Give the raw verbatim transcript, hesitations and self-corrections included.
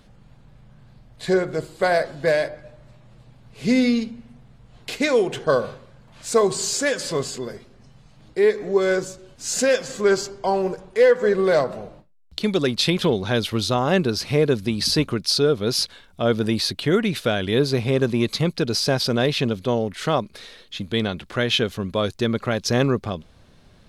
to the fact that he killed her so senselessly. It was senseless on every level. Kimberly Cheetle has resigned as head of the Secret Service over the security failures ahead of the attempted assassination of Donald Trump. She'd been under pressure from both Democrats and Republicans.